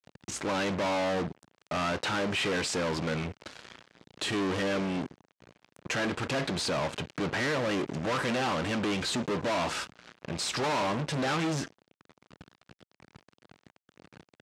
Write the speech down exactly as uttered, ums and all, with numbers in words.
slime ball uh, timeshare salesman to him trying to protect himself, to apparently working out and him being super buff and strong, to now he's